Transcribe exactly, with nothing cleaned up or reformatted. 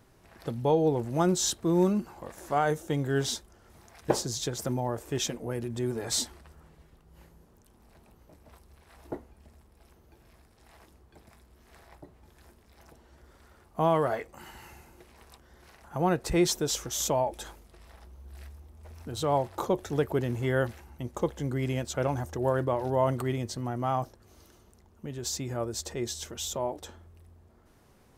the bowl of one spoon or five fingers. This is just a more efficient way to do this. All right. I want to taste this for salt. There's all cooked liquid in here and cooked ingredients, so I don't have to worry about raw ingredients in my mouth. Let me just see how this tastes for salt.